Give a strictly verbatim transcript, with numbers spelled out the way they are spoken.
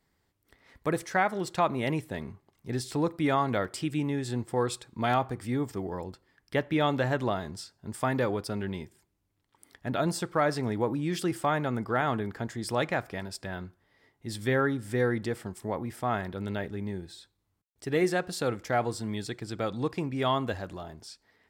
But if travel has taught me anything, it is to look beyond our T V news-enforced, myopic view of the world, get beyond the headlines, and find out what's underneath. And unsurprisingly, what we usually find on the ground in countries like Afghanistan is very, very different from what we find on the nightly news. Today's episode of Travels in Music is about looking beyond the headlines,